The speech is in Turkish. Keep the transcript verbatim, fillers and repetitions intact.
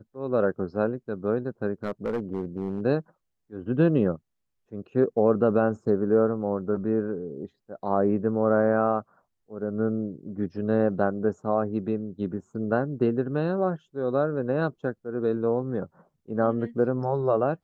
Haklı olarak özellikle böyle tarikatlara girdiğinde gözü dönüyor. Çünkü orada ben seviliyorum, orada bir e, işte aidim oraya, oranın gücüne ben de sahibim gibisinden delirmeye başlıyorlar ve ne yapacakları belli olmuyor. Evet. İnandıkları mollalar